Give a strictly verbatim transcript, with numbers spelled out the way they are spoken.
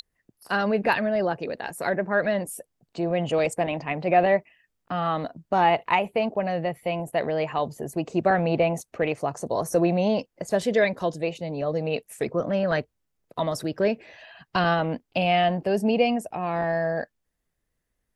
Um, we've gotten really lucky with that. So our departments do enjoy spending time together. Um, but I think one of the things that really helps is we keep our meetings pretty flexible. So we meet, especially during cultivation and yield, we meet frequently, like almost weekly. Um, and those meetings are